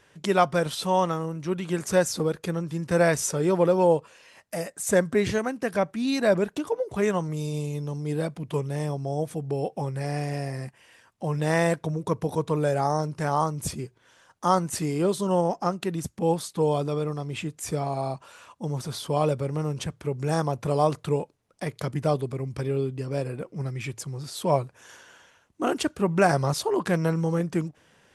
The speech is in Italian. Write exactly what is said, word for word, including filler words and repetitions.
Giudichi la persona, non giudichi il sesso perché non ti interessa. Io volevo eh, semplicemente capire perché comunque io non mi, non mi reputo né omofobo o né, o né comunque poco tollerante, anzi, anzi, io sono anche disposto ad avere un'amicizia omosessuale, per me non c'è problema. Tra l'altro è capitato per un periodo di avere un'amicizia omosessuale, ma non c'è problema, solo che nel momento in